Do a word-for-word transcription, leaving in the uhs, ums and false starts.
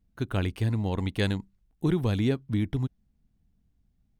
ക്ക് കളിക്കാനും ഓർമ്മിക്കാനും ഒരു വലിയ വീട്ടുമു